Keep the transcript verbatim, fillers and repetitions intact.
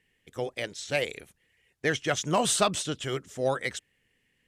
and save. There's just no substitute for experience.